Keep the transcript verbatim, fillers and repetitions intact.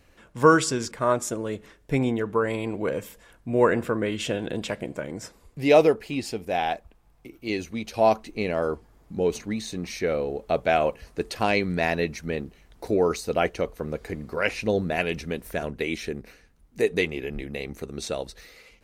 versus constantly pinging your brain with more information and checking things. The other piece of that is we talked in our most recent show about the time management course that I took from the Congressional Management Foundation. They, they need a new name for themselves.